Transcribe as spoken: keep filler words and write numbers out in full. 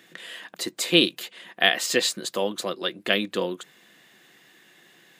to take uh, assistance dogs like, like guide dogs